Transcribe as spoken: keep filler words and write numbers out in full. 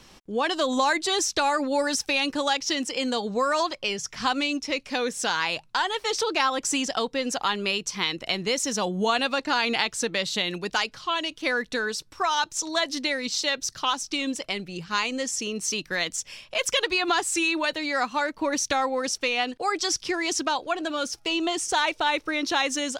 One of the largest Star Wars fan collections in the world is coming to Kosai. Unofficial Galaxies opens on May tenth, and this is a one-of-a-kind exhibition with iconic characters, props, legendary ships, costumes, and behind-the-scenes secrets. It's going to be a must-see whether you're a hardcore Star Wars fan or just curious about one of the most famous sci-fi franchises